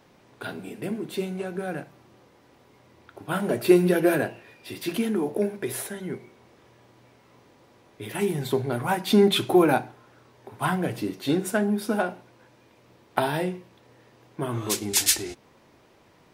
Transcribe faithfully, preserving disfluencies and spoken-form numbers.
kangende mu kyenjagala kubanga kyenjagala kyekigenda okumpa essanyu era yensonga lwaki nkikola kubanga kyekinsanyusa. I Mambo Entertainment.